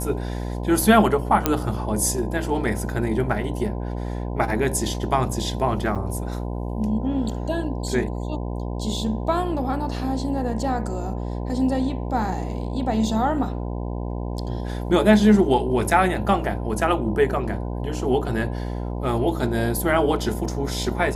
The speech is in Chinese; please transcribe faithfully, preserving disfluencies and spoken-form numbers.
就是虽然我这话说的很豪气，但是我每次可能也就买一点，买个几十磅几十磅这样子。嗯，但对几十磅的话，那它现在的价格，它现在一百一百一十二嘛。没有，但是就是我我加了一点杠杆，我加了五倍杠杆，就是我可能，呃，我可能虽然我只付出十块钱，